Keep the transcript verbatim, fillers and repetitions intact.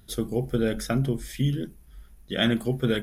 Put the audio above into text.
zur Gruppe der Xanthophile, die eine Gruppe der